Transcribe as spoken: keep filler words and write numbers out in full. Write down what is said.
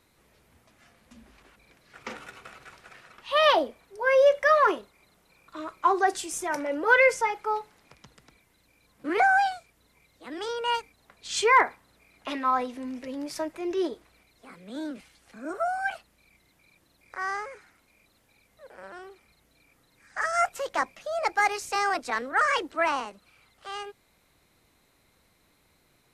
Hey, where are you going? Uh, I'll let you sit on my motorcycle. Really? You mean it? Sure. And I'll even bring you something to eat. You mean food? Uh, um, I'll take a peanut butter sandwich on rye bread. And